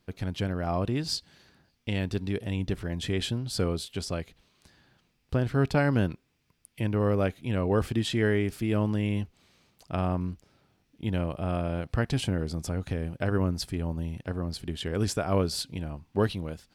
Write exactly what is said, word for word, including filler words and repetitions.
like kind of generalities and didn't do any differentiation. So it was just like plan for retirement and, or like, you know, we're fiduciary fee only, um, you know, uh, practitioners. And it's like, okay, everyone's fee only, everyone's fiduciary, at least that I was, you know, working with.